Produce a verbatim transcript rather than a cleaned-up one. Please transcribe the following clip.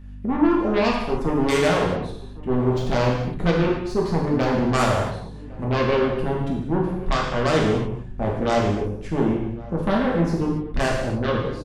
He remained aloft for thirty-eight hours, during which time he covered six hundred ninety miles, and although it came to roof part alighting by colliding with a tree, the final incident passed unnoticed.